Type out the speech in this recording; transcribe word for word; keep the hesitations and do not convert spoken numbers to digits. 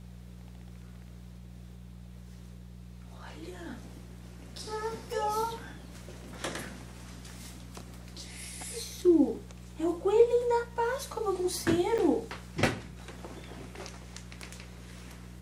Olha, que legal. Que isso? É o coelhinho da Páscoa, bagunceiro.